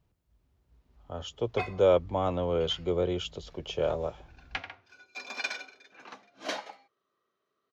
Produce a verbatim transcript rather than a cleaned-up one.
А что тогда обманываешь, говоришь, что скучала?